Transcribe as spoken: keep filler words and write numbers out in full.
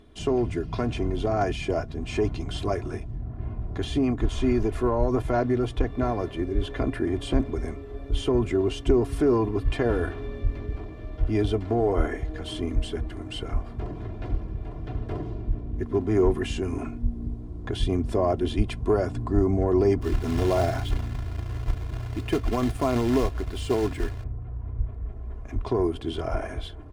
Soldier clenching his eyes shut and shaking slightly. Qasim could see that for all the fabulous technology that his country had sent with him, the soldier was still filled with terror. He is a boy, Qasim said to himself. It will be over soon, Qasim thought as each breath grew more labored than the last. He took one final look at the soldier and closed his eyes.